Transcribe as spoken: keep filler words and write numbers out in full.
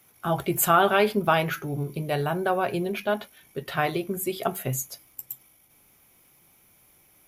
Auch die zahlreichen Weinstuben in der Landauer Innenstadt beteiligen sich am Fest.